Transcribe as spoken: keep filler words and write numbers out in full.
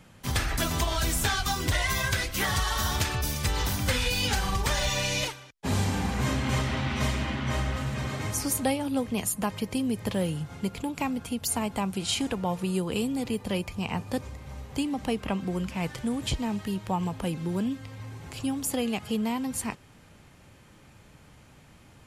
The Voice of America, V O A សួស្តីអស់លោកអ្នកស្ដាប់ជាទីមេត្រីនៅក្នុងកម្មវិធីផ្សាយតាមវិទ្យុរបស់ V O A នៅរាត្រីថ្ងៃអាទិត្យទីម្ភៃប្រាំបួនខែធ្នូឆ្នាំពីរពាន់ម្ភៃបួនខ្ញុំស្រីលក្ខិណានឹងសហ